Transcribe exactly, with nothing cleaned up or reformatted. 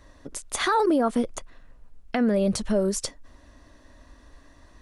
"Tell me of it," Emily interposed.